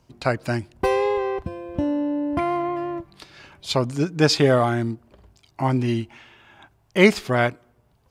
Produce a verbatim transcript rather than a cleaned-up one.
type thing. So th this here, I'm on the eighth fret,